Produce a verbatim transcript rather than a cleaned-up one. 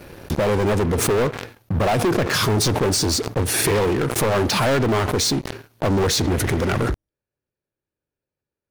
better than ever before. But I think the consequences of failure for our entire democracy are more significant than ever.